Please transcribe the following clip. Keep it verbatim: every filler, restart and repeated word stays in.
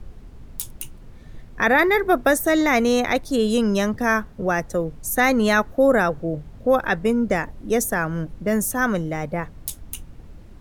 A ranar Babbar Sallah ne ake yin yanka, wato saniya ko rago ko abin da ya samu don samun lada.